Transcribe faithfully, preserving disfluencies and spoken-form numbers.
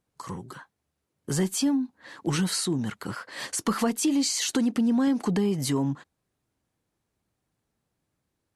круга. Затем, уже в сумерках, спохватились, что не понимаем, куда идем.